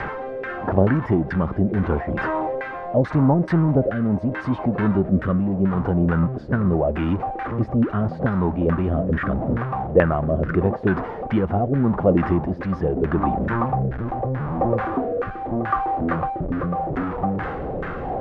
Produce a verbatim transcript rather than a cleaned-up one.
Qualität macht den Unterschied. Aus dem neunzehnhunderteinundsiebzig gegründeten Familienunternehmen Stano A G ist die A-Stano GmbH entstanden. Der Name hat gewechselt, die Erfahrung und Qualität ist dieselbe geblieben.